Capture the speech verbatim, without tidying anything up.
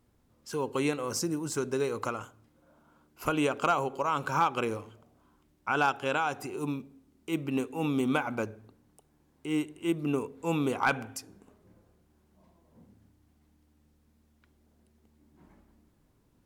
سو قيان أو سيدي أسود دقي وكلا فليقرأه قرآن كهاقريو على قراءة أم ابن أم معبد ابن أم عبد